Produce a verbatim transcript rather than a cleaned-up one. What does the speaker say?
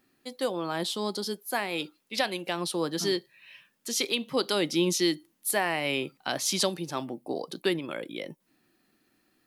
对我们来说就是在就像您刚刚说的，就是、嗯、这些 input 都已经是在呃稀松平常不过，就对你们而言。